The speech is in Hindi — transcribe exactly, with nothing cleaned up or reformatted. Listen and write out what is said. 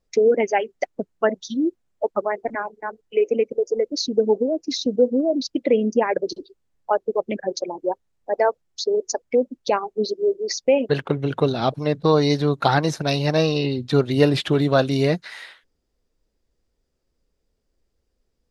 वो रजाई तक पर की और भगवान का नाम नाम लेते लेते लेते लेते सुबह हो गई। और फिर सुबह हुई और उसकी ट्रेन थी आठ बजे की, और फिर वो अपने घर चला गया। मतलब सोच सकते हो कि क्या गुजरी होगी उस पे। बिल्कुल बिल्कुल, आपने तो ये जो कहानी सुनाई है ना, ये जो रियल स्टोरी वाली है,